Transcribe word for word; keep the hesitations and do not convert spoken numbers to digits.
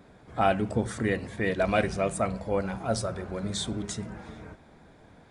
alukho free and fair lama results angikhona azabe bonisa ukuthi